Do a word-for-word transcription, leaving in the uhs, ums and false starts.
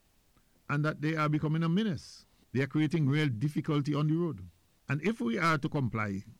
and that they are becoming a menace. They are creating real difficulty on the road. And if we are to comply